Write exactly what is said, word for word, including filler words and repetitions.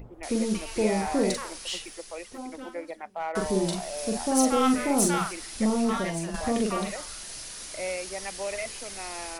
την οποία είναι κυκλοφορεί στο κοινοβούλιο για να πάρω για να μπορέσω να